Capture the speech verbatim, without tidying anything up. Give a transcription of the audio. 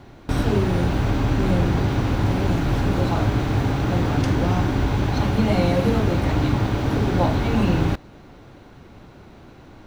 คือเรียนคือเขามันหมายถึงว่าครั้งที่แล้วที่เราคุยกันเนี่ยคือบอกให้มึง